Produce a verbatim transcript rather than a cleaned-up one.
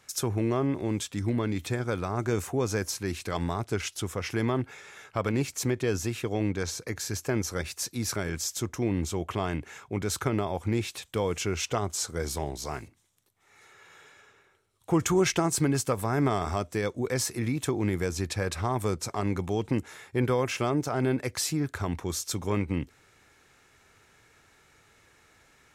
zu hungern und die humanitäre Lage vorsätzlich dramatisch zu verschlimmern, habe nichts mit der Sicherung des Existenzrechts Israels zu tun, so Klein, und es könne auch nicht deutsche Staatsräson sein. Kulturstaatsminister Weimer hat der U S-Elite-Universität Harvard angeboten, in Deutschland einen Exil-Campus zu gründen.